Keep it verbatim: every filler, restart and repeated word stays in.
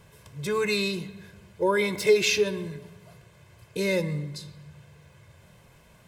duty, orientation, end.